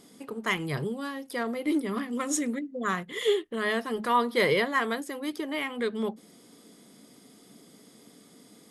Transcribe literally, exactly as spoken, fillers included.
Cũng tàn nhẫn quá, cho mấy đứa nhỏ ăn bánh sandwich hoài. Trời ơi, thằng con chị á làm bánh sandwich cho nó ăn được một